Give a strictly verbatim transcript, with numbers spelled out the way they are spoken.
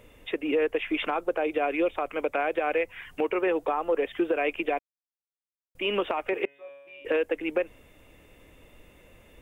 तशवीशनाक बताई जा रही है और साथ में बताया जा रहा है मोटरवे हुकाम और रेस्क्यू जराए की जा तीन मुसाफिर तकरीबन